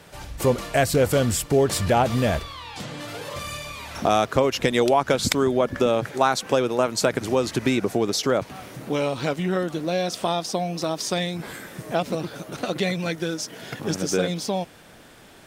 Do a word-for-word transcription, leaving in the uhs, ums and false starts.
from S F M sports dot net. Uh, Coach, can you walk us through what the last play with eleven seconds was to be before the strip? Well, have you heard the last five songs I've sang after a game like this? It's the same song.